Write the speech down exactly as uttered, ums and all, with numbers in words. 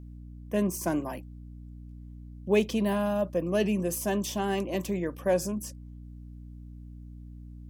than sunlight. Waking up and letting the sunshine enter your presence